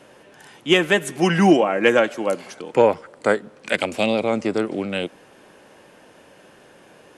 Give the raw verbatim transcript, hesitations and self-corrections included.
Je vetë zbuluar, le ta quajmë kështu. Po, e kam thënë edhe rrën tjetër, unë